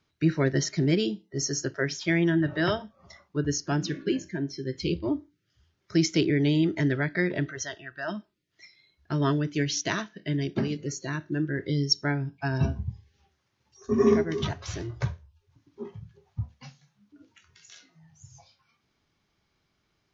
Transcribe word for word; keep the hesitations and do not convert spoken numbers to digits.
before this committee. This is the first hearing on the bill. Would the sponsor please come to the table? Please state your name and the record and present your bill, along with your staff. And I believe the staff member is uh, Trevor Jackson.